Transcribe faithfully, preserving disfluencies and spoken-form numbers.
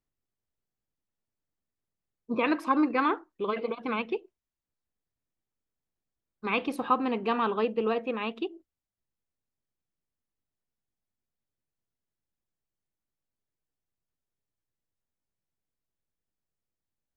انت عندك صحاب من الجامعه لغايه دلوقتي معاكي؟ معاكي صحاب من الجامعه لغايه دلوقتي معاكي؟